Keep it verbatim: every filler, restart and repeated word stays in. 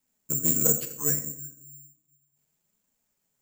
the village brain.